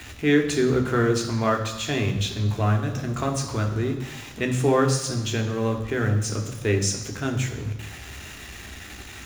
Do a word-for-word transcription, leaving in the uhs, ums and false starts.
Here too occurs a marked change in climate and consequently in forests and general appearance of the face of the country.